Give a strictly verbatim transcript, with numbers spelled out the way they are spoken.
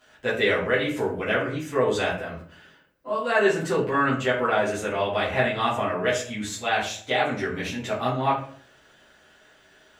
that they are ready for whatever he throws at them. Well, that is until Burnham jeopardizes it all by heading off on a rescue slash scavenger mission to unlock...